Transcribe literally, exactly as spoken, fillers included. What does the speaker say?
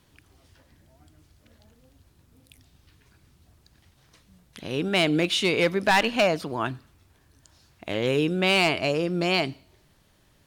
Amen. Make sure everybody has one. Amen. Amen.